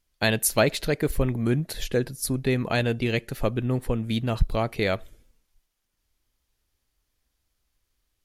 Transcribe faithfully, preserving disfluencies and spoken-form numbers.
Eine Zweigstrecke von Gmünd stellte zudem eine direkte Verbindung von Wien nach Prag her.